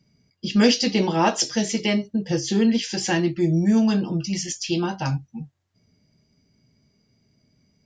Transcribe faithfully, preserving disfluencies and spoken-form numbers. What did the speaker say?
Ich möchte dem Ratspräsidenten persönlich für seine Bemühungen um dieses Thema danken.